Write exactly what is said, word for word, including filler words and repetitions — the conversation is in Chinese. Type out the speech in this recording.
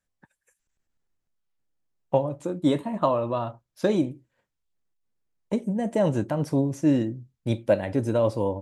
哦，这也太好了吧！所以，哎，那这样子当初是你本来就知道说